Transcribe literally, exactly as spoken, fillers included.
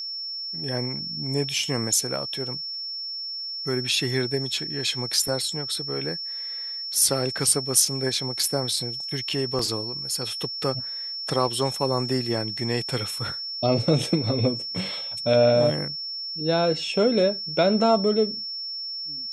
Yani ne düşünüyorsun mesela, atıyorum böyle bir şehirde mi ç- yaşamak istersin, yoksa böyle sahil kasabasında yaşamak ister misin? Türkiye'yi baz alalım. Mesela tutup da Trabzon falan değil, yani güney tarafı. Anladım, anladım. Ee, Aynen. Ya şöyle, ben daha böyle